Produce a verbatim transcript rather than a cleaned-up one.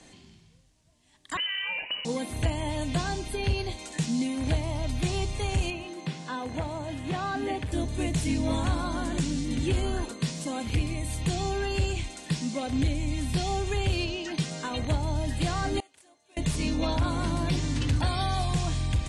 I was seventeen, knew everything. I was your little pretty one. You taught history, brought misery. I was your little pretty one. Oh,